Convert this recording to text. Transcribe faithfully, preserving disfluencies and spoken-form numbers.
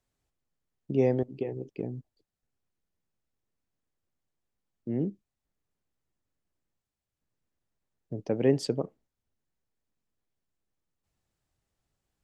جامد جامد جامد. مم؟ انت برنس بقى.